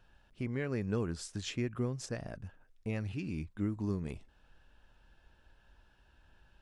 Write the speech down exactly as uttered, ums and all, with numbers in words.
He merely noticed that she had grown sad, and he grew gloomy.